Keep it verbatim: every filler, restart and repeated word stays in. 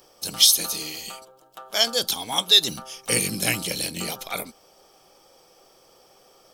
istedi. Ben de tamam dedim. Elimden geleni yaparım.